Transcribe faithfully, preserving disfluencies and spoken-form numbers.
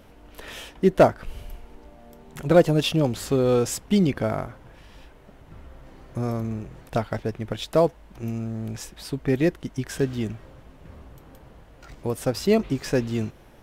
Итак, давайте начнем с спинника. Эм, так, опять не прочитал. М, супер редкий икс один. Вот совсем икс один